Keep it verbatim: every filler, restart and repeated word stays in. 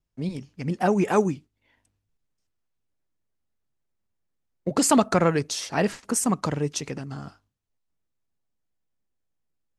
جميل جميل قوي قوي. وقصه ما اتكررتش، عارف، قصه ما اتكررتش كده ما.